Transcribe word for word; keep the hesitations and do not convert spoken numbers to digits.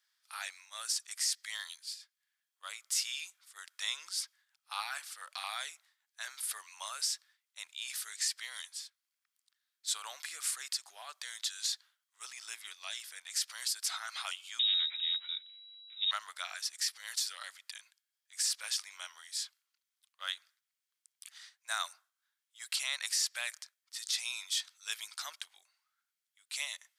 I must experience, right? T for things, I for I, M for must, and E for experience. So don't be afraid to go out there and just really live your life and experience the time how you remember, guys, experiences are everything, especially memories, right? Now, you can't expect to change living comfortable. You can't.